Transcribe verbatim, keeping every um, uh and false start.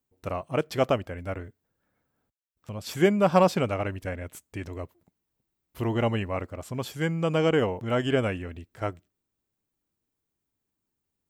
ったらあれ違ったみたいになる、その自然な話の流れみたいなやつっていうのがプログラムにもあるから、その自然な流れを裏切らないようにか